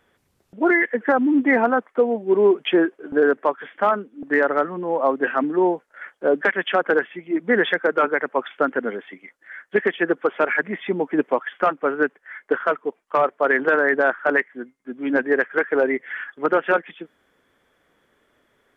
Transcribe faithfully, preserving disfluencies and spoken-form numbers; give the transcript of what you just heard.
ګورې که موږ دې حالت ته وګورو چې د پاکستان د یرغلونو او د حملو ګټه چاته رسیږي، بل شکه دا ګټه پاکستان ته نه رسیږي، ځکه چې د سرحدي سیمو کې د پاکستان پر ضد د خلکو کار پرې لري، دا خلک د دوی نه ډېره کرکه لري. په داسې حال کې چې